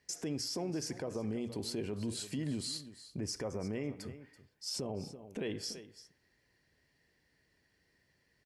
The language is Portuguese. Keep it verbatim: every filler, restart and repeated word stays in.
extensão desse casamento, ou seja, dos filhos desse casamento, são três.